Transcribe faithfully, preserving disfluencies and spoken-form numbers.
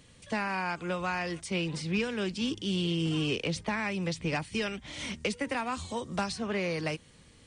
esta Global Change Biology y esta investigación, este trabajo va sobre la